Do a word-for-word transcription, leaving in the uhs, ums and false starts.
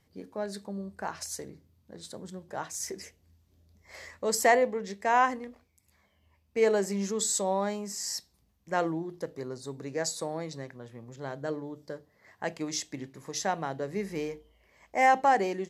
que é quase como um cárcere. Nós estamos num cárcere. O cérebro de carne, pelas injunções da luta, pelas obrigações, né, que nós vimos lá, da luta, a que o espírito foi chamado a viver, é aparelho